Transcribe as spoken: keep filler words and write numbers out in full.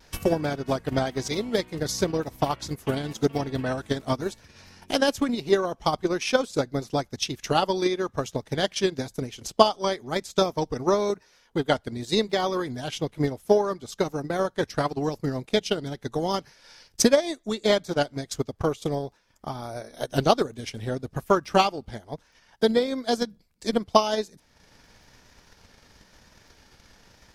formatted like a magazine, making us similar to Fox and Friends, Good Morning America, and others. And that's when you hear our popular show segments like the Chief Travel Leader, Personal Connection, Destination Spotlight, Right Stuff, Open Road. We've got the Museum Gallery, National Communal Forum, Discover America, Travel the World from Your Own Kitchen. I mean, I could go on. Today, we add to that mix with a personal, uh, another edition here, the Preferred Travel Panel. The name, as it, it implies,